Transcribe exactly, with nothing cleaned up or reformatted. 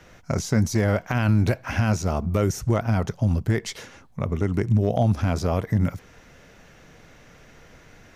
Asensio and Hazard both were out on the pitch. We'll have a little bit more on Hazard in